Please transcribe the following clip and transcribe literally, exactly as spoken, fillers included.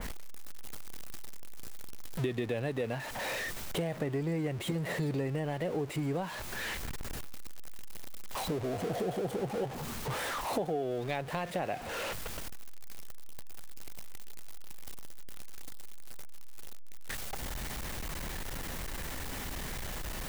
เดี๋ยวเดี๋ยวเดี๋ยวนะเดี๋ยวนะแก้ไปเรื่อยๆยันเที่ยงคืนเลยเนี่ยนะได้โอทีวะโอ้โหโอ้โหงานท่าจัดอะ